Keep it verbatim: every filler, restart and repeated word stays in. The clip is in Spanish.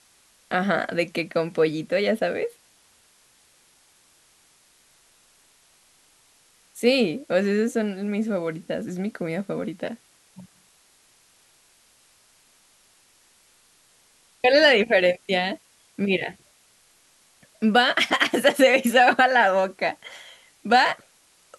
Ajá, de que con pollito, ya sabes. Sí, o sea, esas son mis favoritas, es mi comida favorita. ¿Cuál es la diferencia? Mira, va, hasta se me hizo agua la boca. Va